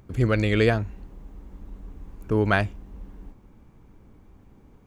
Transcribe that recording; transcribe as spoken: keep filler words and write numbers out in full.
พิมพ์วันนี้หรือยังดูไหม